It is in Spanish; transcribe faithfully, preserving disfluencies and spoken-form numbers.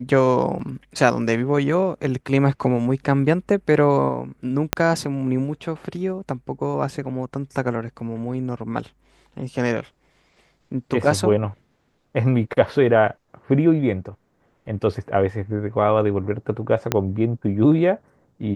Yo, o sea, donde vivo yo, el clima es como muy cambiante, pero nunca hace ni mucho frío, tampoco hace como tanta calor, es como muy normal en general. En tu Eso es caso, bueno. En mi caso era frío y viento. Entonces a veces te tocaba devolverte a tu casa con viento y lluvia